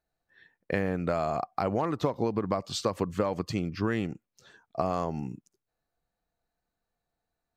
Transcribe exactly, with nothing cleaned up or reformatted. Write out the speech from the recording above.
And uh, I wanted to talk a little bit about the stuff with Velveteen Dream. Um,